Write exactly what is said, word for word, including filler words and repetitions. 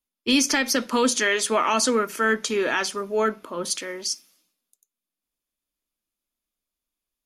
These types of posters were also referred to as reward posters.